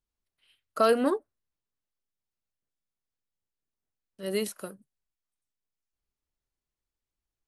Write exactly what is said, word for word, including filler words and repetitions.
قايمة. لذيذ قايمة.